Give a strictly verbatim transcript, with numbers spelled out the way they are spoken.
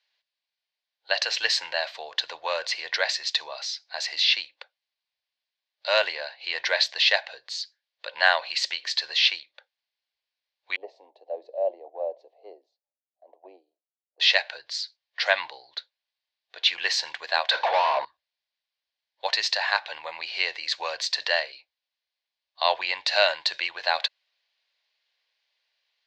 Let us listen therefore to the words he addresses to us as his sheep. Earlier he addressed the shepherds, but now he speaks to the sheep. We listened to those earlier words of his, and we, the shepherds, trembled, but you listened without a qualm. What is to happen when we hear these words today? Are we in turn to be without